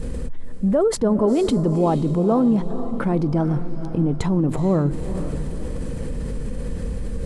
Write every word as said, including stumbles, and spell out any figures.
"Those don't go into the Bois de Boulogne," cried Adela, in a tone of horror.